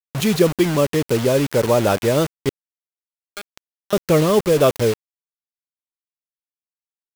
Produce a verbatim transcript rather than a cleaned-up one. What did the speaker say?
બન્જી jumping માટે તૈયારી કરવા લાગ્યા, તણાવ પેદા થયો.